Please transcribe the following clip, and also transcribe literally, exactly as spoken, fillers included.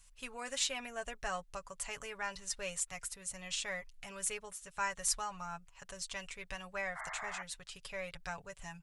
He wore the chamois leather belt buckled tightly around his waist next to his inner shirt, and was able to defy the swell mob had those gentry been aware of the treasures which he carried about with him.